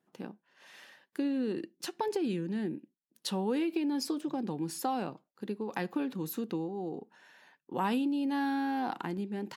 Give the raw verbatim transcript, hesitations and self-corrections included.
같아요. 그 첫 번째 이유는 저에게는 소주가 너무 써요. 그리고 알코올 도수도 와인이나 아니면